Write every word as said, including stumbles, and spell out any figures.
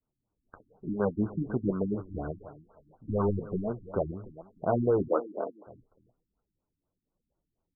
In addition to the main plant, there was the next gun and labor plant.